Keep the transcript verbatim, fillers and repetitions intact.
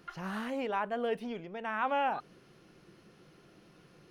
ใช่ร้านนั้นเลยที่อยู่ริมแม่น้ำอ่ะ